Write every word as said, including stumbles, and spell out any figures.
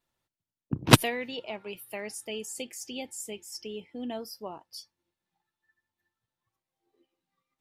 Thirty every Thursday, sixty at sixty, who knows what?